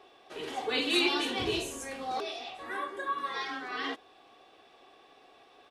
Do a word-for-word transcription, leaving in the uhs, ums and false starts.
When you think this.